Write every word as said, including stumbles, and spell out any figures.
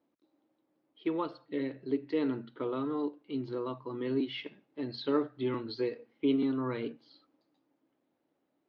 He was a lieutenant colonel in the local militia and served during the Fenian Raids.